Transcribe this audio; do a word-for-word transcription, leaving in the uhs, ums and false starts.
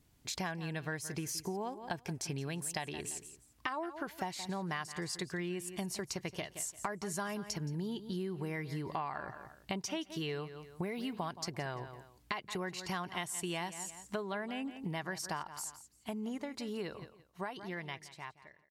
Georgetown University School of Continuing Studies. Our professional master's degrees and certificates are designed to meet you where you are and take you where you want to go. At Georgetown S C S, the learning never stops, and neither do you. Write your next chapter.